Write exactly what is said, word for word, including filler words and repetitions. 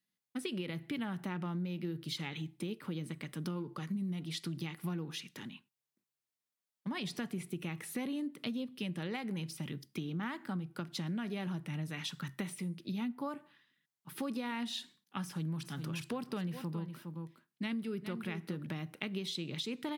Az ígéret pillanatában még ők is elhitték, hogy ezeket a dolgokat mind meg is tudják valósítani. A mai statisztikák szerint egyébként a legnépszerűbb témák, amik kapcsán nagy elhatározásokat teszünk ilyenkor, a fogyás, az, hogy mostantól sportolni, sportolni fogok, fogok, nem gyújtok nem rá gyújtok többet, rá. egészséges ételek,